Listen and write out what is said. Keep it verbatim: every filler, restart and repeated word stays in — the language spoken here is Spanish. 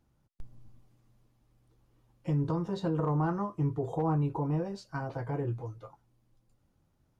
Entonces el romano empujó a Nicomedes a atacar el punto.